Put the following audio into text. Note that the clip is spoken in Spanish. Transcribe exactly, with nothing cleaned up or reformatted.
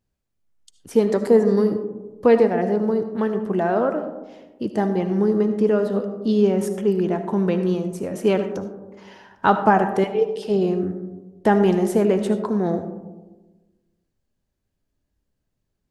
Siento que es muy, puede llegar a ser muy manipulador y también muy mentiroso y escribir a conveniencia, ¿cierto? Aparte de que también es el hecho como